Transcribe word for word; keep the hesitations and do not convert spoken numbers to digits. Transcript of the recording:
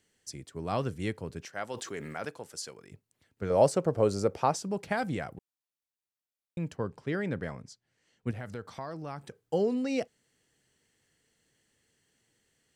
to allow the vehicle to travel to a medical facility, but it also proposes a possible caveat toward clearing their balance would have their car locked only